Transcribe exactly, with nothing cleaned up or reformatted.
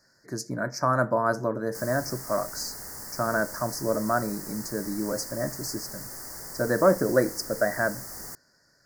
because, you know, China buys a lot of their financial products. China pumps a lot of money into the U S financial system. So they're both elites, but they have